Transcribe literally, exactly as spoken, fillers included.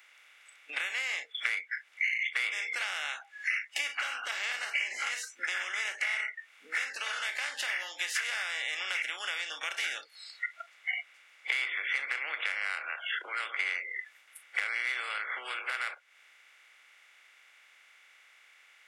René, sí, sí. De entrada, ¿qué tantas ganas tenés de volver a estar dentro de una cancha o aunque sea en una tribuna viendo un partido? Sí, se sienten muchas ganas. Uno que, que ha vivido el fútbol tan a